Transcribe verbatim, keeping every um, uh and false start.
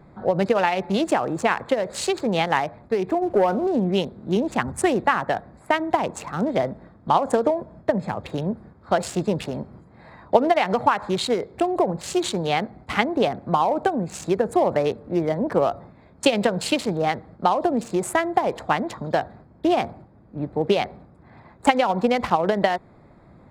我们就来比较一下这七十年来对中国命运影响最大的三代强人毛泽东、邓小平和习近平。我们的两个话题是中共七十年，盘点毛邓习的作为与人格，见证七十年毛邓习三代传承的变与不变。参加我们今天讨论的